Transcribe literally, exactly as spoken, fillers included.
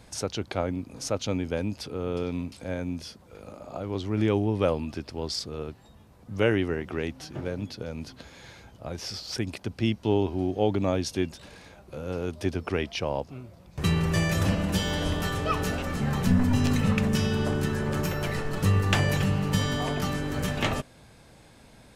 such a kind, such an event, um, and uh, I was really overwhelmed. It was a very, very great event, and I think the people who organized it uh, did a great job. Mm.